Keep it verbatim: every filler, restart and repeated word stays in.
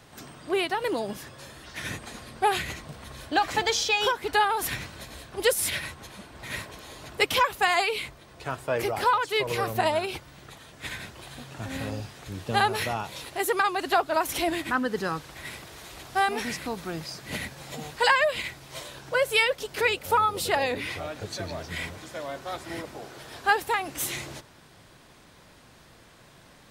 weird animals. Right. Look for the sheep. Crocodiles. I'm just... The cafe. Cafe, right. Cardew Cafe. Cafe. We've done um, that. There's a man with a dog. I'll ask him. Man with a dog. Um, Maybe he's called Bruce. Hello? Where's the Oaky Creek Farm Show? Oh, thanks.